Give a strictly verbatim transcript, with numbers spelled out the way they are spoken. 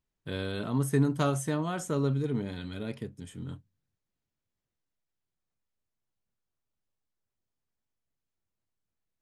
Ee, ama senin tavsiyen varsa alabilirim yani. Merak ettim şimdi.